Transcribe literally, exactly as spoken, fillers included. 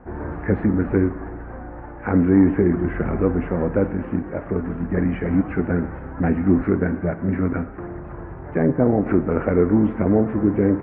کسی مثل حمزه سید الشهدا به شهادت رسید، افراد دیگری شهید شدن، مجروح شدن، زخمی شدن. جنگ تمام شد، بالاخره روز تمام شد و جنگ